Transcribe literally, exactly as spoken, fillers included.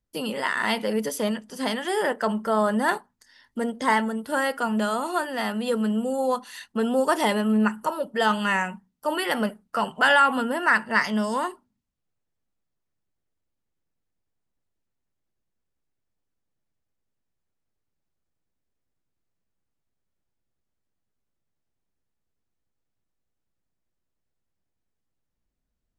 Suy nghĩ lại, tại vì tôi sẽ tôi thấy nó rất là cồng kềnh á. Mình thà mình thuê còn đỡ hơn là bây giờ mình mua. Mình mua có thể mà mình mặc có một lần à, không biết là mình còn bao lâu mình mới mặc lại nữa.